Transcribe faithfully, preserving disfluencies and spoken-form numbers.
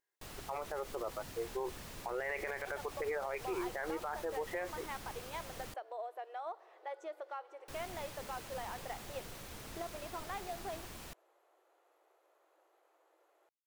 সমস্যাগ্রস্ত ব্যাপার। কিন্তু অনলাইনে কেনাকাটা করতে গেলে হয় কি যে আমি বাসায় বসে আছি